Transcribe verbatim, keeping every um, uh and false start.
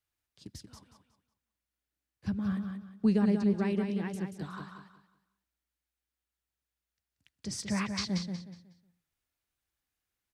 keeps going. Come on, we got to do right in the eyes of God. Distraction.